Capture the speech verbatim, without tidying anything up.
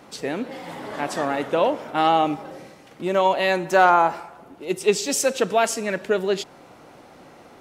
Tim. That's all right, though. Um, you know, and uh, it's, it's just such a blessing and a privilege.